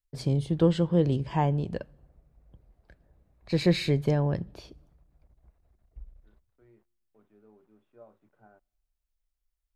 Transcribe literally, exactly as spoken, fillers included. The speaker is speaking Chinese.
情绪都是会离开你的，只是时间问题。